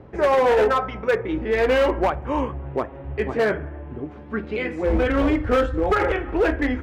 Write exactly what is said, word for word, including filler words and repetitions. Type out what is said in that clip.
No! It better not be Blippi. Keanu? What? What? It's what? him. No freaking It's way. literally cursed no freaking Blippi!